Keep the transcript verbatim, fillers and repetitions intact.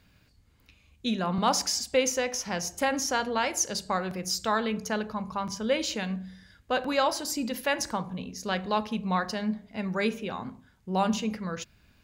Elon Musk's SpaceX has ten satellites as part of its Starlink telecom constellation, but we also see defense companies like Lockheed Martin and Raytheon launching commercial